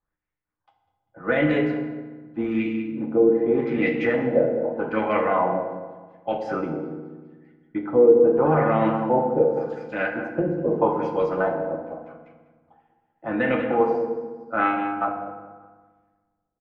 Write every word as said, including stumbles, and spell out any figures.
rendered the negotiating agenda of the Doha Round obsolete, because the Doha Round focus, uh, its principal focus was on agriculture. And then, of course, uh,